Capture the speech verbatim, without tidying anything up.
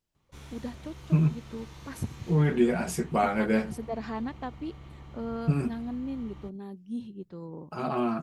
udah cocok Hmm. gitu, pas Wih, gitu. dia asik banget ya. Makanan sederhana tapi eh, Hmm. ngangenin gitu, nagih gitu. Ah, ah.